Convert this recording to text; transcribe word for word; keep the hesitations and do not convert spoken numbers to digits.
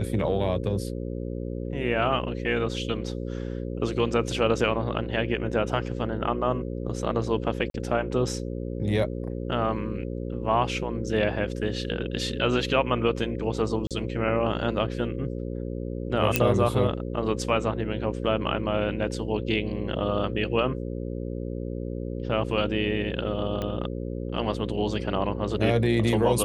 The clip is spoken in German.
viel Aura hat das. Ja, okay, das stimmt. Also grundsätzlich, weil das ja auch noch einhergeht mit der Attacke von den anderen, dass alles so perfekt getimed ist. Ja. Ähm, war schon sehr heftig. Ich, also ich glaube, man wird den großer sowieso im Chimera End-Arc finden. Eine andere Sache, ja. Also zwei Sachen, die mir im Kopf bleiben. Einmal Netero gegen äh, Meruem. Klar, wo er die, äh, irgendwas mit Rose, keine Ahnung. Also die, ja, die, die Rose